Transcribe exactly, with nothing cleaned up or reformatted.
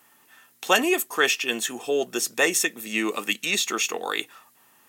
Plenty of Christians who hold this basic view of the Easter story